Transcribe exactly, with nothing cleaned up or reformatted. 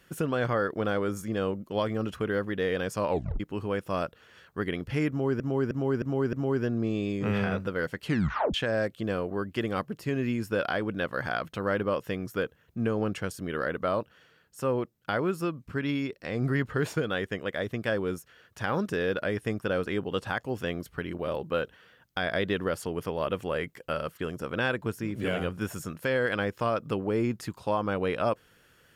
in my heart when I was, you know, logging onto Twitter every day and I saw all people who I thought were getting paid more than more than more than more than more than me, mm. had the verification check, you know, were getting opportunities that I would never have to write about things that no one trusted me to write about. So I was a pretty angry person, I think. Like, I think I was talented. I think that I was able to tackle things pretty well, but I, I did wrestle with a lot of, like, uh, feelings of inadequacy, feeling yeah. of this isn't fair. And I thought the way to claw my way up